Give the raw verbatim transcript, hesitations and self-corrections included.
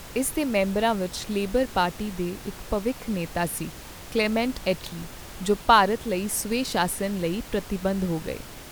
ਇਸ ਦੇ ਮੈਂਬਰਾਂ ਵਿੱਚ ਲੇਬਰ ਪਾਰਟੀ ਦੇ ਇੱਕ ਭਵਿੱਖ ਨੇਤਾ ਸੀ, ਕਲੇਮੈਂਟ ਐਟਲੀ, ਜੋ ਭਾਰਤ ਲਈ ਸਵੈ ਸ਼ਾਸਨ ਲਈ ਪ੍ਰਤੀਬੱਧ ਹੋ ਗਏ।